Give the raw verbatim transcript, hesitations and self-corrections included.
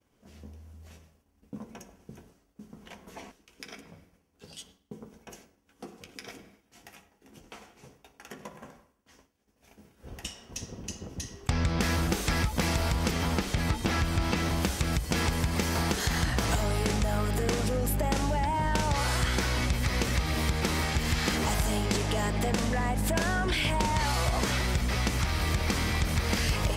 Them right from hell.